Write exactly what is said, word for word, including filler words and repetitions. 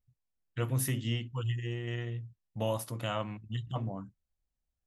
para eu conseguir correr Boston, que é a minha famosa.